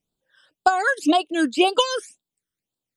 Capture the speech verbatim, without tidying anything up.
Birds make new jingles.